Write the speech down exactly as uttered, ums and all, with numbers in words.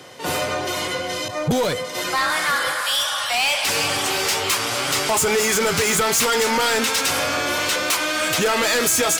Boy. Hustle knees and the bees, I'm slanging mine. Yeah, I'm an M C, I